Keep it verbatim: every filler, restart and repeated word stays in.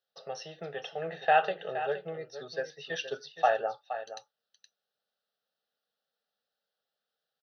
aus massivem Beton gefertigt und wirken wie zusätzliche Stützpfeiler.